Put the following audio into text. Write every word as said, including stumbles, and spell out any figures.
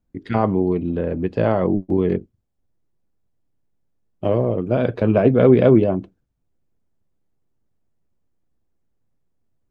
الكعب والبتاع و... اه لا كان لعيب قوي قوي يعني.